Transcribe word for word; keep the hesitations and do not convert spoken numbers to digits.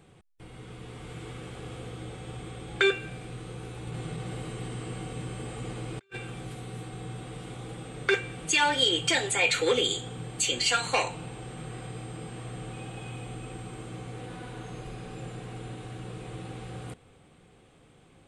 交易正在处理，请稍后。